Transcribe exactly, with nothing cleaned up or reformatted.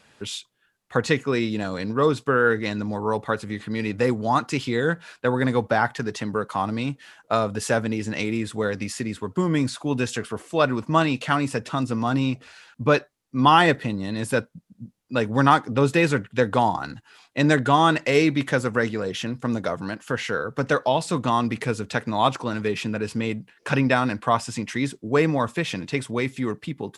particularly, you know, in Roseburg and the more rural parts of your community, they want to hear that we're going to go back to the timber economy of the seventies and eighties, where these cities were booming, school districts were flooded with money, counties had tons of money. But my opinion is that, like, we're not, those days are, they're gone. And they're gone, A, because of regulation from the government, for sure. But they're also gone because of technological innovation that has made cutting down and processing trees way more efficient. It takes way fewer people